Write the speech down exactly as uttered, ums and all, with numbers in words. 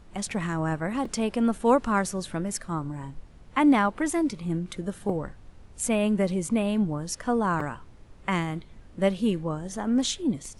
Estra, however, had taken the four parcels from his comrade, and now presented him to the four, saying that his name was Kalara, and that he was a machinist.